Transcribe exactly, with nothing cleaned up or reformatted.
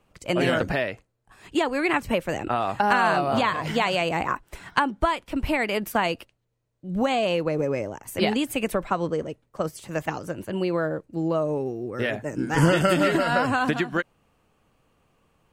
And oh, they you were, have to pay. Yeah, we were gonna have to pay for them. Oh, um, oh yeah, okay. yeah, yeah, yeah, yeah. Um, but compared, it's like way, way, way, way less. I yeah. mean, these tickets were probably like close to the thousands, and we were lower yeah. than that. Did you? Did you bring